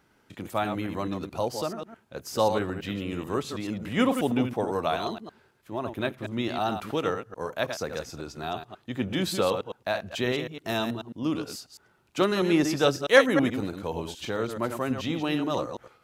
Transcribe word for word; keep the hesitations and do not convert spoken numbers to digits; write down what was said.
You can find me running the Pell Center at Salve Regina University in beautiful Newport, Rhode Island. If you want to connect with me on Twitter, or X I guess it is now, you can do so at J M Ludis. Joining me as he does every week in the co-host chair is my friend G. Wayne Miller.